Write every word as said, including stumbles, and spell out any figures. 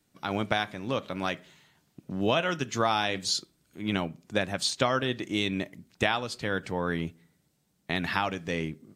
I went back and looked. I'm like, what are the drives, you know, that have started in Dallas territory, and how did they